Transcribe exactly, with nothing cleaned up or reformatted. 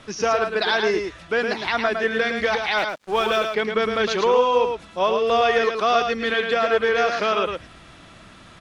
سالم بن علي بن حمد اللنقح ولكن بن مشروب. الله يا القادم من الجانب الآخر.